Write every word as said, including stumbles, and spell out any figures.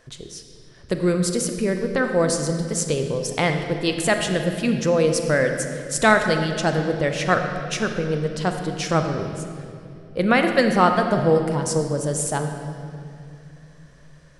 The grooms disappeared with their horses into the stables, and, with the exception of a few joyous birds, startling each other with their sharp chirping in the tufted shrubberies, it might have been thought that the whole castle was as south